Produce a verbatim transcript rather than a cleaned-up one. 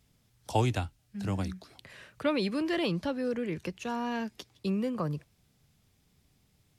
거의 다 음. 들어가 있고요. 그러면 이분들의 인터뷰를 이렇게 쫙 읽는 거니까